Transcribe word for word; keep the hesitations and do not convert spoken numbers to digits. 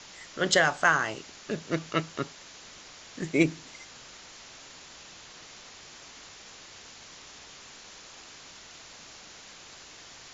Non ce la fai. Sì.